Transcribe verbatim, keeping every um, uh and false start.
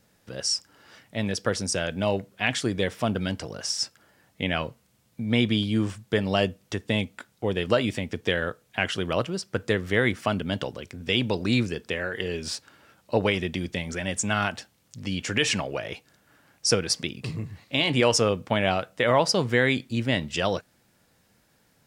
this. And this person said, no, actually they're fundamentalists. You know, maybe you've been led to think, or they've let you think that they're actually relativists, but they're very fundamental. Like they believe that there is a way to do things and it's not the traditional way, so to speak. Mm-hmm. And he also pointed out they're also very evangelical.